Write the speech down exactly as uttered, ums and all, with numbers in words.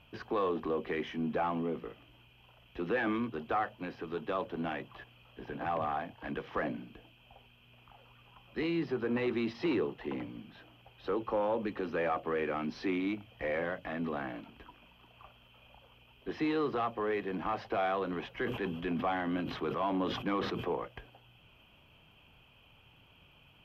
undisclosed location downriver. To them, the darkness of the Delta night is an ally and a friend. These are the Navy SEAL teams, so called because they operate on sea, air, and land. The SEALs operate in hostile and restricted environments with almost no support.